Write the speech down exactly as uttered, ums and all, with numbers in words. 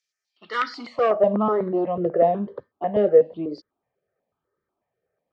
Darcy saw them lying there on the ground, and now they're bruised.